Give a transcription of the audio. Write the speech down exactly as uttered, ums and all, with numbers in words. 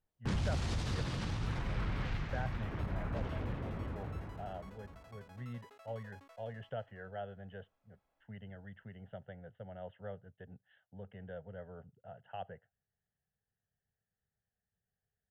your stuff is fascinating, and I thought it was cool people um, would would read all your all your stuff here rather than just you know, tweeting or retweeting something that someone else wrote that didn't look into whatever uh, topic.